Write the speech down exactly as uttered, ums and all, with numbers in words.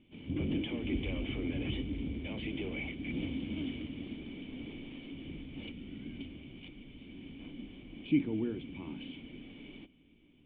Put the target down for a minute. How's he doing? Chico, where is Paz?